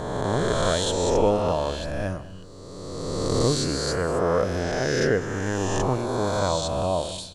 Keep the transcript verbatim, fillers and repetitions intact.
for a hundred twenty-four thousand dollars.